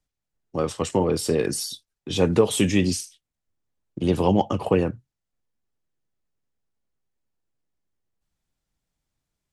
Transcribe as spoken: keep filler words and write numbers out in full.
Ouais, franchement, ouais, c'est, c'est- j'adore ce dueliste. Il est vraiment incroyable.